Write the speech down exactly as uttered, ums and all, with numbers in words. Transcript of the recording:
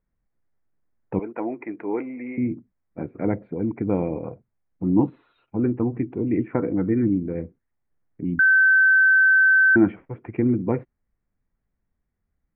طب انت ممكن تقول لي، اسالك سؤال كده في النص، هل انت ممكن تقول لي ايه الفرق ما بين ال... ال... انا شفت كلمه بايثون